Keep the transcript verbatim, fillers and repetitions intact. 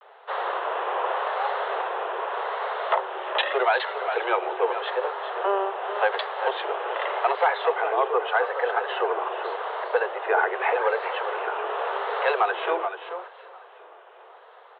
معلش كلميني على الموضوع مش كده؟ امم طيب بصي بقى انا صاحي الصبح النهارده مش عايز اتكلم عن الشغل خالص. البلد دي فيها حاجات حلوه لازم تشوفيها. اتكلم عن الشغل عن الشغل